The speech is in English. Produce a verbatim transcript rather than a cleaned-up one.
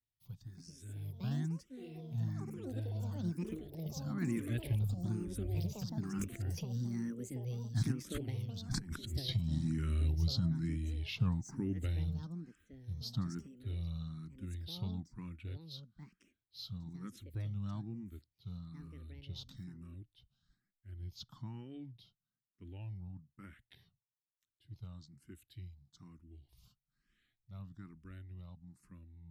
with his uh, band, and uh, he's already a veteran of the blues. I mean, he's been around for... He uh, was in the Sheryl Crow band. I think so. He uh, was in the Sheryl Crow band and started uh, doing solo projects. So that's a brand new album that uh, just came out, and it's called The Long Road Back, twenty fifteen, Todd Wolfe. Now we've got a brand new album from